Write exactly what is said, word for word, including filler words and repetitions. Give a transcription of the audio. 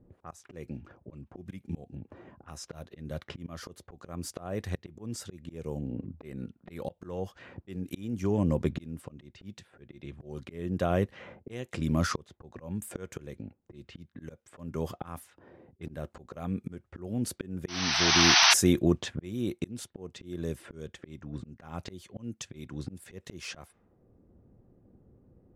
Fastlecken und publik machen. Als das in das Klimaschutzprogramm steht, hat die Bundesregierung den die Obloch in ein Jahr noch Beginn von der Tit, für die die wohl gelten deit, ihr Klimaschutzprogramm vorzulegen. Die Tit löppt von doch ab. In das Programm mit Plons bin wen, wo die C O zwei Insportele für zweitausenddreißig und zweitausendvierzig schafft.